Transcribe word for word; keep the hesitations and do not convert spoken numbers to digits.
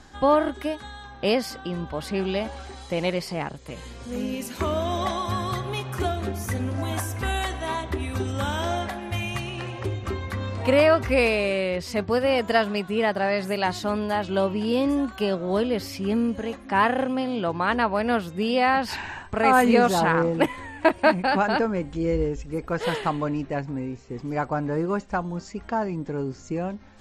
porque es imposible tener ese arte. Creo que se puede transmitir a través de las ondas lo bien que huele siempre Carmen Lomana. Buenos días, preciosa. Ay, ¿cuánto me quieres? Qué cosas tan bonitas me dices. Mira, cuando oigo esta música de introducción,